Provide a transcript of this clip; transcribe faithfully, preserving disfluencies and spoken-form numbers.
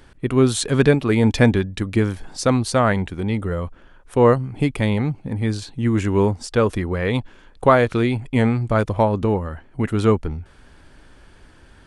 It was evidently intended to give some sign to the Negro, for he came, in his usual stealthy way, quietly in by the hall door, which was open.